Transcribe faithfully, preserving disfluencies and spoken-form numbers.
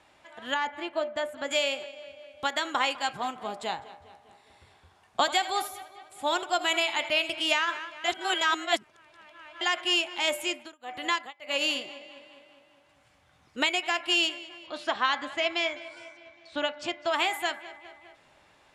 रात्रि को दस बजे पदम भाई का फोन पहुंचा और जब उस फोन को मैंने अटेंड किया कि ऐसी दुर्घटना घट गई। मैंने कहा कि उस हादसे में सुरक्षित तो है सब,